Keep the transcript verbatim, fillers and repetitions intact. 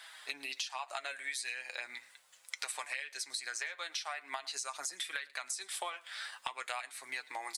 in die Chartanalyse ähm, davon hält, das muss jeder selber entscheiden. Manche Sachen sind vielleicht ganz sinnvoll, aber da informiert man uns